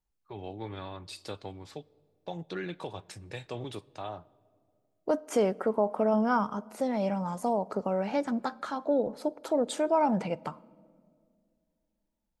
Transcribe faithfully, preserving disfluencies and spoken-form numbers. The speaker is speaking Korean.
그거 먹으면 진짜 너무 속 뻥 뚫릴 것 같은데? 너무 좋다. 그치? 그거 그러면 아침에 일어나서 그걸로 해장 딱 하고 속초로 출발하면 되겠다.